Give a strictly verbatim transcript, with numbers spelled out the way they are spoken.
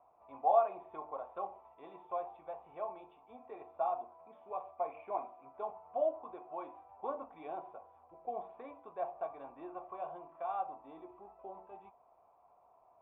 embora em seu coração ele só estivesse realmente interessado em suas paixões. Então, pouco depois, quando criança, o conceito desta grandeza foi arrancado dele por conta de